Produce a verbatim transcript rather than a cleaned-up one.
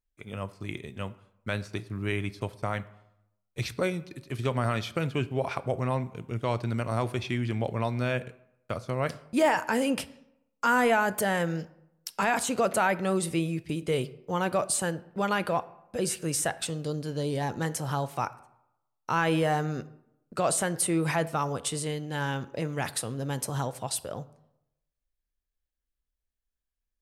you know, obviously, you know, mentally it's a really tough time. Explain, if you don't mind, Hannah, explain to us what what went on regarding the mental health issues and what went on there. That's all right? Yeah, I think I had, um, I actually got diagnosed with E U P D. When I got sent, when I got basically sectioned under the uh, Mental Health Act, I um, got sent to Hedvan, which is in um, in Wrexham, the mental health hospital.